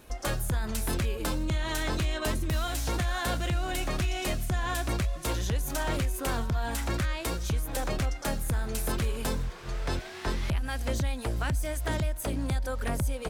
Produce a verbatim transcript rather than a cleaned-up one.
пацански. Меня не возьмешь на брюлики и цат. Держи свои слова, ай, чисто по-пацански. Я на движениях во всей столице, нету красивей